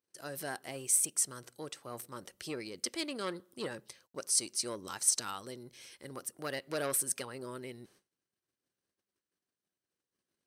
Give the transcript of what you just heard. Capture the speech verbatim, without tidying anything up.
over a six-month or twelve-month period, depending on, you know, what suits your lifestyle and, and what's, what what else is going on in